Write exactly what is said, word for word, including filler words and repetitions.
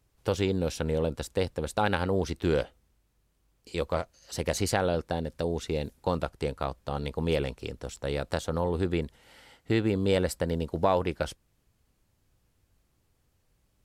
tosi innoissani olen tästä tehtävästä. Ainahan uusi työ, joka sekä sisällöltään että uusien kontaktien kautta on niin kuin mielenkiintoista. Ja tässä on ollut hyvin, hyvin mielestäni niin kuin vauhdikas